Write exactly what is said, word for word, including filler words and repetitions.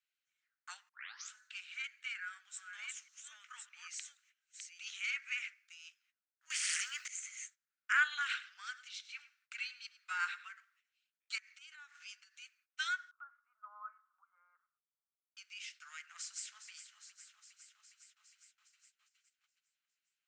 Que reiteramos nosso compromisso de reverter os índices alarmantes de um crime bárbaro que tira a vida de tantas de nós mulheres e destrói nossas famílias.